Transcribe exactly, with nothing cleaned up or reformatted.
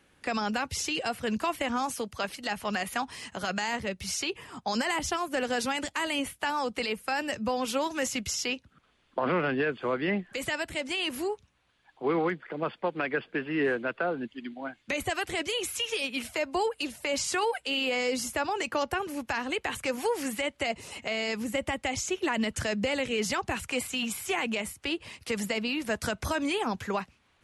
Commandant Piché offre une conférence au profit de la Fondation Robert Piché. On a la chance de le rejoindre à l'instant au téléphone. Bonjour, Monsieur Piché. Bonjour, Geneviève, ça va bien? Ben, ça va très bien, et vous? Oui, oui, puis comment se porte ma Gaspésie natale, ni plus ni moins? Ben, ça va très bien ici. Il fait beau, il fait chaud, et euh, justement, on est content de vous parler parce que vous, vous êtes euh, vous êtes attaché à notre belle région parce que c'est ici à Gaspé que vous avez eu votre premier emploi.